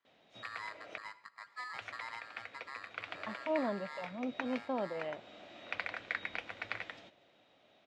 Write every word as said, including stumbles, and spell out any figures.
あ、そうなんですよ。ほんとにそうで。